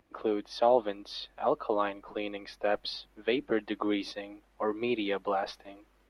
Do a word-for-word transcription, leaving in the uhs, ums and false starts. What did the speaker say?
include solvents, alkaline cleaning steps, vapor degreasing, or media blasting.